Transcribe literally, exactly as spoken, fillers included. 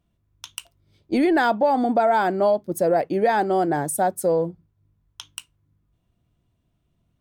iri na abụọ mụbara anọ pụtara iri anọ na asatọ.